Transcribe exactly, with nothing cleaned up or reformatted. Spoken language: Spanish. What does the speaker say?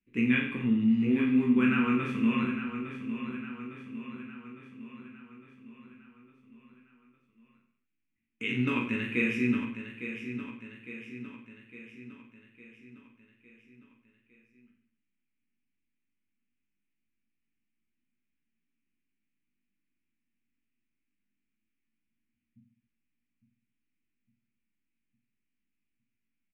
tengan como muy, muy buena banda sonora, una banda sonora, una banda sonora, una banda sonora, una banda sonora, una banda sonora, una banda sonora. Eh, no, tienes que decir no, tienes que decir no, tienes que decir no, tienes que decir no, tienes que decir no, tienes que decir no, tienes que decir no.